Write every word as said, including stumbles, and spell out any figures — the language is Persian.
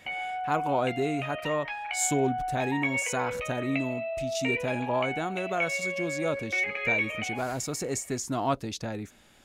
هر قاعده‌ای حتی صلب‌ترین و سخت‌ترین و پیچیده‌ترین قاعده هم داره بر اساس جزئیاتش تعریف میشه، بر اساس استثناءاتش تعریف.